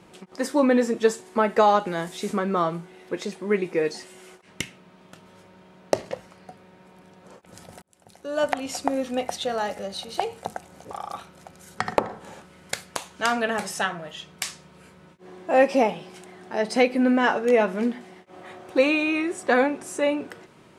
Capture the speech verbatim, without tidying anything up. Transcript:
This woman isn't just my gardener, she's my mum, which is really good. Lovely smooth mixture like this, you see? Ah. Now I'm going to have a sandwich. Okay, I've taken them out of the oven. Please don't sink.